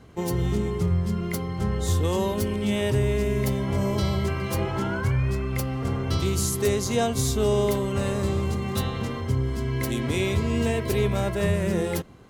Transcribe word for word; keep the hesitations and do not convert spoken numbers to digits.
Sogneremo distesi al sole di mille primavere.